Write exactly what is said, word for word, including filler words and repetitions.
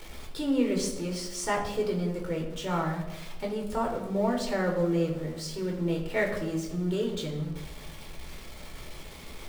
King Eurystheus sat hidden in the great jar, and he thought of more terrible labors he would make Heracles engage in.